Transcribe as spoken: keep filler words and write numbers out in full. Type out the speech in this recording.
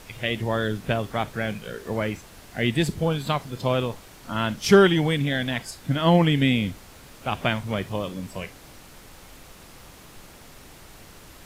a Cage Warriors belt wrapped around her waist. Are you disappointed it's not for the title? And surely a win here next can only mean that bantamweight title in sight.